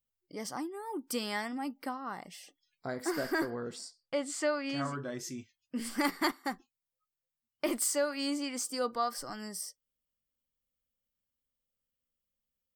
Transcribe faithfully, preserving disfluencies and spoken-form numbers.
Yes, I know, Dan. My gosh. I expect the worst. It's so easy. Tower dicey. It's so easy to steal buffs on this.